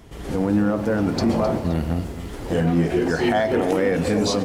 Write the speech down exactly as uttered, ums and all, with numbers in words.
And when you're up there in the tee box, mm-hmm. and you, you're hacking away and hitting some